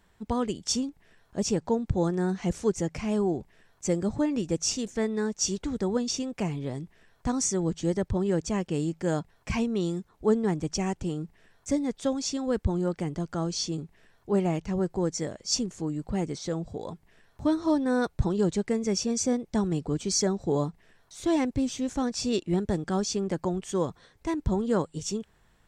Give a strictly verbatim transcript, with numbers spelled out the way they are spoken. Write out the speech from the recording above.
包礼金，而且公婆呢还负责开舞，整个婚礼的气氛呢极度的温馨感人。当时我觉得朋友嫁给一个开明温暖的家庭，真的衷心为朋友感到高兴，未来他会过着幸福愉快的生活。婚后呢，朋友就跟着先生到美国去生活，虽然必须放弃原本高薪的工作，但朋友已经